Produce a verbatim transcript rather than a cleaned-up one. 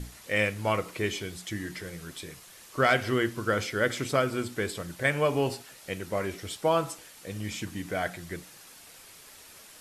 and modifications to your training routine. Gradually progress your exercises based on your pain levels and your body's response, and you should be back in good